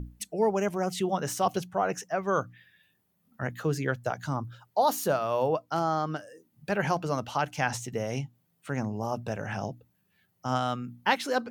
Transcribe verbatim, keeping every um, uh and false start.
or whatever else you want. The softest products ever are at cozy earth dot com. Also, um, BetterHelp is on the podcast today. Freaking love BetterHelp. Um, actually,